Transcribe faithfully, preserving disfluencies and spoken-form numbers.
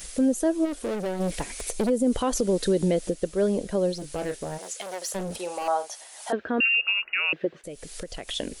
From the several foregoing facts, it is impossible to admit that the brilliant colors of butterflies, and of some few moths, have come for the sake of protection.